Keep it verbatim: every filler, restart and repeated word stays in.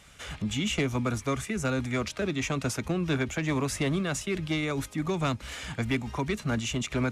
Dziś w Oberstdorfie zaledwie o cztery dziesiąte sekundy wyprzedził Rosjanina Siergieja Ustiugowa. W biegu kobiet na dziesięć kilometrów